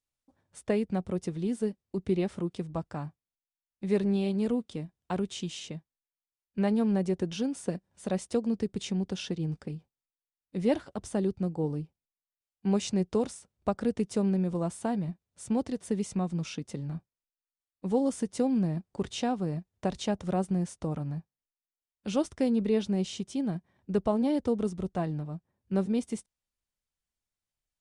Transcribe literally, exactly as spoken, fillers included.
стоит напротив Лизы, уперев руки в бока. Вернее, не руки, а ручище. На нем надеты джинсы с расстегнутой почему-то ширинкой. Верх абсолютно голый. Мощный торс, покрытый темными волосами, смотрится весьма внушительно. Волосы темные, курчавые, торчат в разные стороны. Жесткая небрежная щетина дополняет образ брутального, но вместе с